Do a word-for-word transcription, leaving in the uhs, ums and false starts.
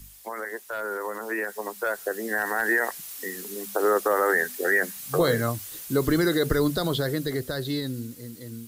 Hola, ¿qué tal? Buenos días, ¿cómo estás, Karina, Mario? Y un saludo a toda la audiencia, bien. Bueno, lo primero que preguntamos a la gente que está allí en, en, en